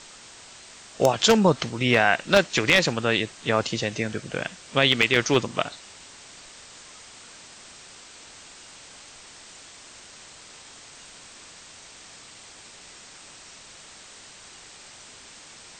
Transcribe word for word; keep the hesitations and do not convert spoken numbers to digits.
哇，这么独立啊！那酒店什么的也也要提前订，对不对？万一没地儿住怎么办？